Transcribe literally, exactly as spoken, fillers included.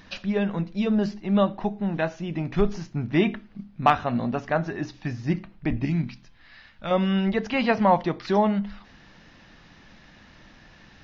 spielen und ihr müsst immer gucken, dass sie den kürzesten Weg machen und das Ganze ist physikbedingt. Ähm, jetzt gehe ich erstmal auf die Optionen.